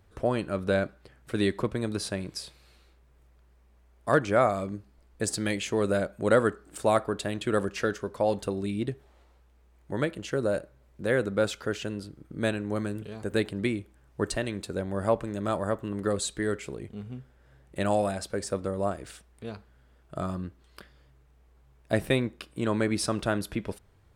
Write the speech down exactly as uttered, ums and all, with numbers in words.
point of that, for the equipping of the saints. Our job is to make sure that whatever flock we're taking to, whatever church we're called to lead, we're making sure that they're the best Christians, men and women, yeah. that they can be. We're tending to them. We're helping them out. We're helping them grow spiritually mm-hmm. in all aspects of their life. Yeah. Um, I think, you know, maybe sometimes people